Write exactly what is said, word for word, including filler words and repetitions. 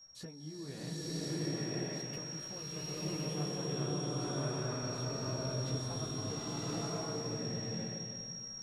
생 이후에 경기 수원시장으로